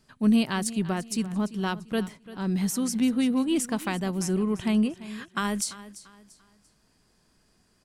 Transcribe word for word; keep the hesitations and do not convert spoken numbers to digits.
उन्हें आज की बातचीत बहुत लाभप्रद महसूस भी हुई होगी, इसका फ़ायदा वो ज़रूर उठाएंगे। आज